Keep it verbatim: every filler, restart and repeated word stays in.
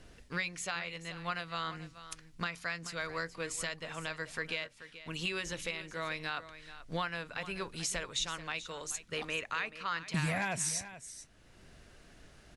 ringside, and then one of um my friends who I work with said that he'll never forget when he was a fan growing up. One of I think it, he said it was Shawn Michaels. They made eye contact. Yes.